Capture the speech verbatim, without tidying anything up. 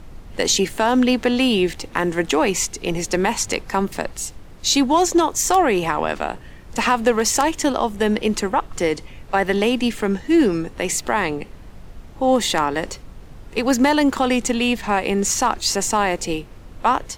that she firmly believed and rejoiced in his domestic comforts. She was not sorry, however, to have the recital of them interrupted by the lady from whom they sprang. Poor Charlotte! It was melancholy to leave her in such society, but